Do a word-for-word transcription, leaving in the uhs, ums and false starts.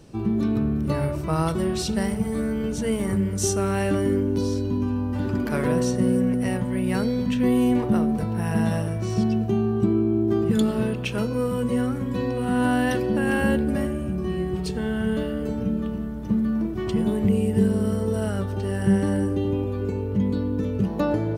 Your father stands in silence, caressing every young dream of the past. Your troubled young life had made you turn to a needle of death.